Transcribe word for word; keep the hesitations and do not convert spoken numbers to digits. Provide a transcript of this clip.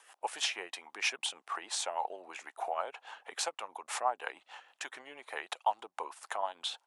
Officiating bishops and priests are always required, except on Good Friday, to communicate under both kinds.